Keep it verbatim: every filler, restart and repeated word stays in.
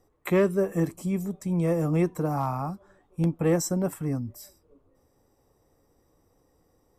Cada arquivo tinha a letra A impressa na frente.